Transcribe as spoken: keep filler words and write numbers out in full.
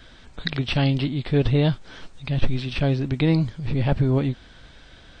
quickly change it you could here. The categories you chose at the beginning, if you're happy with what you